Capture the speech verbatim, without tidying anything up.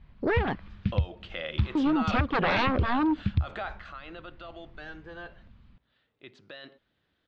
Look. Okay, it's you not take it out, man. I've got kind of a double bend in it. It's bent